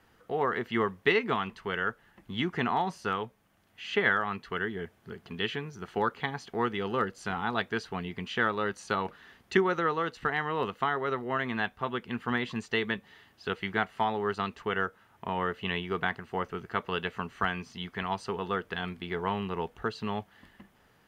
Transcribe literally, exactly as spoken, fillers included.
Or if you're big on Twitter, you can also share on Twitter your the conditions, the forecast, or the alerts. Uh, I like this one. You can share alerts. So two weather alerts for Amarillo, the fire weather warning, and that public information statement. So if you've got followers on Twitter, or if you know you go back and forth with a couple of different friends, you can also alert them, be your own little personal